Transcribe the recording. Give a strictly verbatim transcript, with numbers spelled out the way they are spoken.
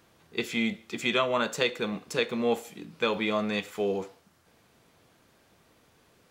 If you if you don't want to take them take them off, they'll be on there for